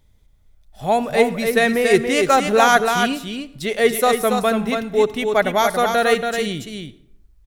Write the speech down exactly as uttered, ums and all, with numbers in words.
हम एहि विषय में एतेक अधलाह छी जे एहिसँ संबंधित पोथी पढ़बा सँ डरैत छी।